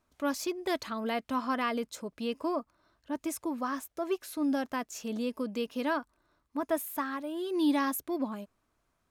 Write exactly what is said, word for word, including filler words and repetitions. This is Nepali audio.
प्रसिद्ध ठाउँलाई टहराले छोपिएको र त्यसको वास्तविक सुन्दरता छेलिएको देखेर म त साह्रै निराश पो भएँ।